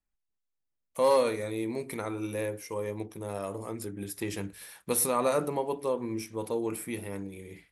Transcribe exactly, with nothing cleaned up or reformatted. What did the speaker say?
اه يعني ممكن على اللاب شوية، ممكن اروح انزل بلاي ستيشن، بس على قد ما بقدر مش بطول فيها يعني.